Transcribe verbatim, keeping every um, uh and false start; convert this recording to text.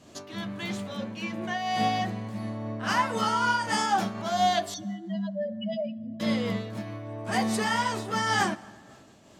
Please forgive me. I wanna, but you never gave me a chance.